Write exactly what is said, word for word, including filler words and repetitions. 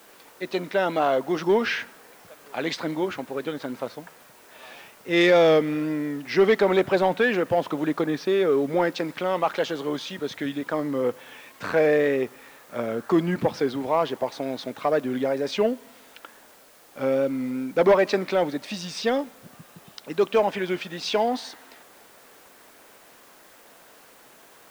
Étienne Klein à ma gauche-gauche, à l'extrême gauche, on pourrait dire d'une certaine façon. Et euh, je vais comme les présenter, je pense que vous les connaissez, euh, au moins Étienne Klein, Marc Lachaiseray aussi, parce qu'il est quand même euh, très euh, connu pour ses ouvrages et par son, son travail de vulgarisation. Euh, D'abord, Étienne Klein, vous êtes physicien et docteur en philosophie des sciences.